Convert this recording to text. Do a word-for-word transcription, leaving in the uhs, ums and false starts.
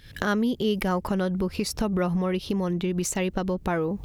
আমি এই গাঁওখনত বশিষ্ঠ ব্ৰহ্মঋষি মন্দিৰ বিচাৰি পাব পাৰোঁ।